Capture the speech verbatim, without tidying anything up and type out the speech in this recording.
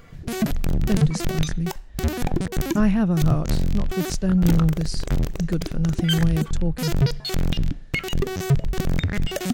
Don't despise me. I have a heart, notwithstanding all this good-for-nothing way of talking.